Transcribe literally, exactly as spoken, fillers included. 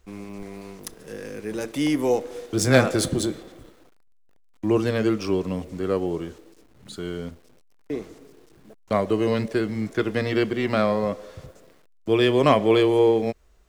eh, relativo... Presidente, a... scusi, l'ordine del giorno dei lavori. Se... Sì. No, dovevo inter intervenire prima, volevo, no, volevo